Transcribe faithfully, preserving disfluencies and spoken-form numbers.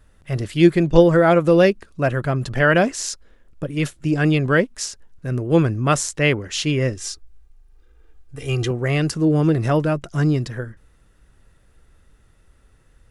And if you can pull her out of the lake, let her come to paradise. But if the onion breaks, then the woman must stay where she is." The angel ran to the woman and held out the onion to her.